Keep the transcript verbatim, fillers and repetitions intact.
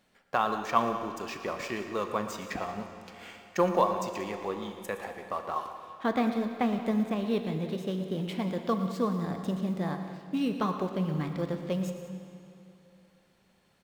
大陆商务部则是表示乐观其成。中广记者叶博弈在台北报道。好，但这个拜登在日本的这些一连串的动作呢，今天的日报部分有蛮多的分析。